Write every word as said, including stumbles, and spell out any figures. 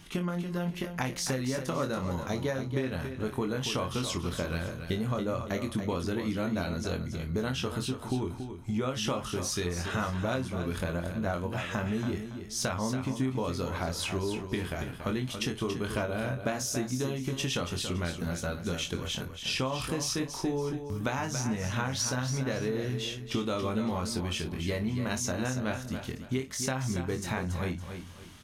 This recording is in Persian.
که من دیدم که اکثریت آدما اگر برن و کلا شاخص رو بخرن، یعنی حالا اگه تو بازار ایران در نظر بگیریم برن شاخص کل یا شاخص هموزن رو بخرن، در واقع همه سهامی که توی بازار هست رو بخرن. حالا اینکه چطور بخرن بستگی داره که چه شاخص رو مد نظر داشته باشن. شاخص کل وزن هر سهمی درش جداگانه محاسبه شده، یعنی مثلا وقتی که یک سهمی به تنهایی